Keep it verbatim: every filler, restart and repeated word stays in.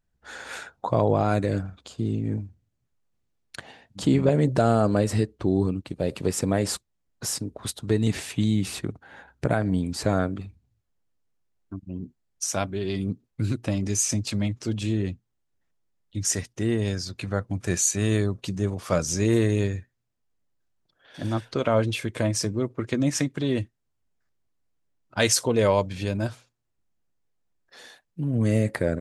Qual área que, que vai me dar mais retorno, que vai, que vai ser mais, assim, custo-benefício pra mim, sabe? Uhum. Sabe, entende esse sentimento de incerteza, o que vai acontecer, o que devo fazer. É natural a gente ficar inseguro porque nem sempre a escolha é óbvia, né? Não é, cara.